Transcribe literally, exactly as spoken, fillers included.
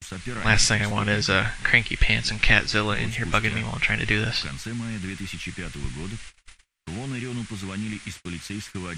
Last thing I want is uh, Cranky Pants and Catzilla in here bugging me while I'm trying to do this.